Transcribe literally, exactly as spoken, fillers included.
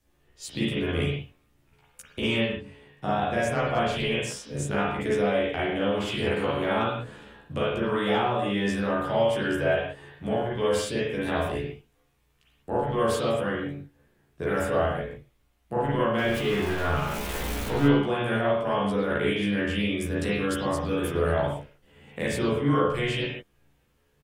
speaking to me. And uh, that's not by chance. It's not because I, I know she had it going on. But the reality is in our culture is that more people are sick than healthy. More people are suffering than are thriving. More people are medicated than not. More people blame their health problems on their age and their genes than take responsibility for their health. And so if you are a patient